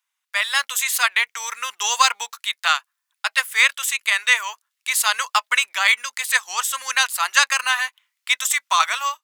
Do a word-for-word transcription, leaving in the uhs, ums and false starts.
ਪਹਿਲਾਂ ਤੁਸੀਂ ਸਾਡੇ ਟੂਰ ਨੂੰ ਦੋ ਵਾਰ ਬੁੱਕ ਕੀਤਾ ਅਤੇ ਫਿਰ ਤੁਸੀਂ ਕਹਿੰਦੇ ਹੋ ਕਿ ਸਾਨੂੰ ਆਪਣੀ ਗਾਈਡ ਨੂੰ ਕਿਸੇ ਹੋਰ ਸਮੂਹ ਨਾਲ ਸਾਂਝਾ ਕਰਨਾ ਹੈ। ਕੀ ਤੁਸੀਂ ਪਾਗਲ ਹੋ?